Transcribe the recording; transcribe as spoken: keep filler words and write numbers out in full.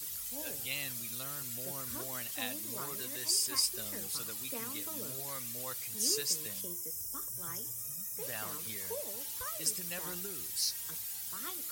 again, we learn more and more and add more to this system so that we can get more and more consistent down here is to never lose.